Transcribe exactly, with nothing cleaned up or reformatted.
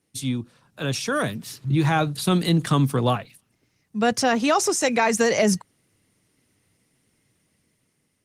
you an assurance you have some income for life. But uh, he also said, guys, that as